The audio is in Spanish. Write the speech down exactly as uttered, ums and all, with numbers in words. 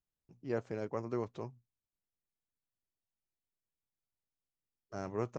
Y al final, ¿cuánto te costó? Ah, pero está